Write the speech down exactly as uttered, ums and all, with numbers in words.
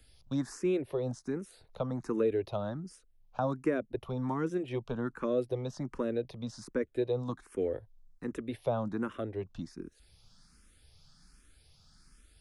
We've seen, for instance, coming to later times, how a gap between Mars and Jupiter caused a missing planet to be suspected and looked for, and to be found in a hundred pieces.